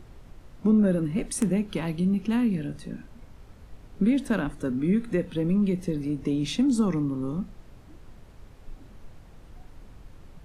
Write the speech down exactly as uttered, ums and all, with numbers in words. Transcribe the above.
Bunların hepsi de gerginlikler yaratıyor. Bir tarafta büyük depremin getirdiği değişim zorunluluğu,